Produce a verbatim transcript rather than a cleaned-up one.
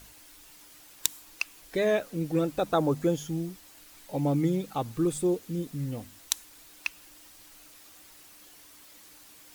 Kɛ ngluan tata mɔtwɛn su ɔmami abloso ni nyon.